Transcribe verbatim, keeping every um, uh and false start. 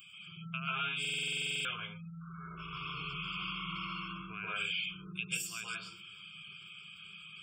I'm going. Flash. It's light.